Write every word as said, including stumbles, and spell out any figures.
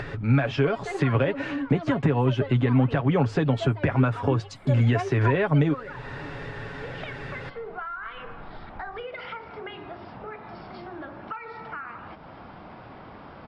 majeur, c'est vrai, mais qui interroge également, car oui, on le sait, dans ce permafrost, il y a ces vers, mais...